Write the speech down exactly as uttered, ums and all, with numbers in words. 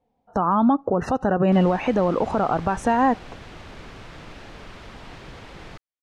طعامك والفترة بين الواحدة والأخرى أربع ساعات.